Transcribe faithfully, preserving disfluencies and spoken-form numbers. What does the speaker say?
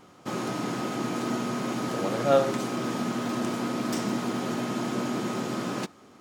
ถูกไหมครับ